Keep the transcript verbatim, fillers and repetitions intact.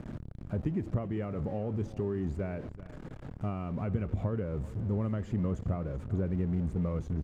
I think it's probably out of all the stories that um, I've been a part of, the one I'm actually most proud of, because I think it means the most, and